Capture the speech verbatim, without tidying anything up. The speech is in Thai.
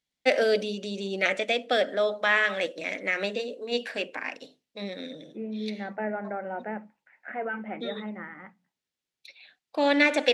เออ ๆ ดี ๆ ๆ นะ จะได้เปิดโลกบ้าง อะไรอย่างเงี้ย น้าไม่ได้ ไม่เคยไป อืม ดี ๆ นะ ไปลอนดอนแล้วแบบ ใครวางแผนอืม เที่ยวให้น้า? ก็น่าจะเป็น